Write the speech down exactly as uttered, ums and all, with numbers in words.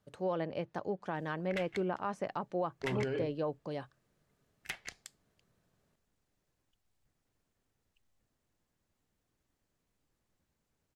huolen, että Ukrainaan menee kyllä aseapua, okay. mutta ei joukkoja.